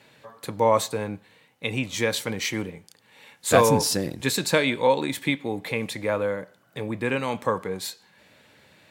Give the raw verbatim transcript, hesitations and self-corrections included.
to Boston, and he just finished shooting. So that's insane. Just to tell you, all these people came together, and we did it on purpose.